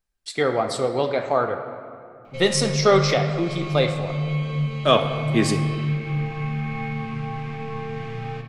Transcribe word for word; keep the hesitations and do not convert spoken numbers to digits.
Obscure one, so it will get harder. Vincent Trocheck, who he play for? Oh, easy.